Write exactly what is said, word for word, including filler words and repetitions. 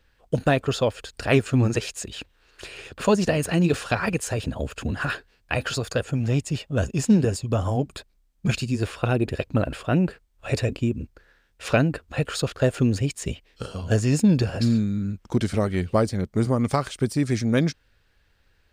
und Microsoft dreihundertfünfundsechzig. Bevor sich da jetzt einige Fragezeichen auftun, ha, Microsoft dreihundertfünfundsechzig, was ist denn das überhaupt? Möchte ich diese Frage direkt mal an Frank weitergeben. Frank, Microsoft dreihundertfünfundsechzig, was ist denn das? Hm, gute Frage, weiß ich nicht. Müssen wir einen fachspezifischen Menschen